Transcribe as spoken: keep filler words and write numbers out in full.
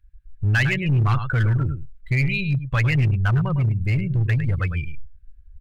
நயனின் மாக்களோடு கிழி பயனின் நம்மவின் வேந்துடையவையே